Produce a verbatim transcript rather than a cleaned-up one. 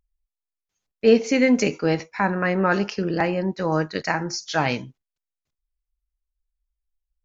Beth sydd yn digwydd pan mae moleciwlau yn dod o dan straen?